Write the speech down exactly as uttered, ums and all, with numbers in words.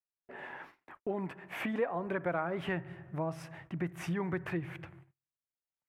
und viele andere Bereiche, was die Beziehung betrifft.